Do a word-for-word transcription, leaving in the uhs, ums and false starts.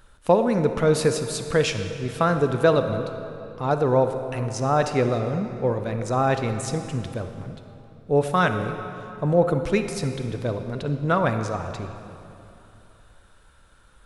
Following the process of suppression, we find the development either of anxiety alone or of anxiety and symptom development, or finally, a more complete symptom development and no anxiety.